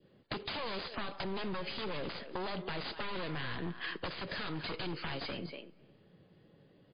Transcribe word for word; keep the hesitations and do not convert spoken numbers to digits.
The Kills fought a number of heroes led by Spider-Man, but succumbed to infighting.